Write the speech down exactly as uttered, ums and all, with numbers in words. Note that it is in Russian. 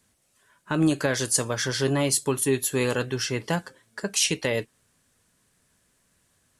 А мне кажется, ваша жена использует свое радушие так, как считает.